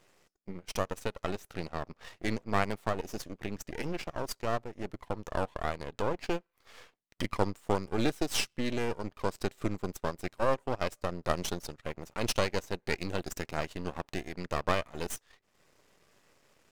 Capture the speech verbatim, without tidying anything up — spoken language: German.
im Starter-Set alles drin haben. In meinem Fall ist es übrigens die englische Ausgabe. Ihr bekommt auch eine deutsche. Die kommt von Ulysses Spiele und kostet fünfundzwanzig Euro, heißt dann Dungeons and Dragons Einsteiger-Set. Der Inhalt ist der gleiche, nur habt ihr eben dabei alles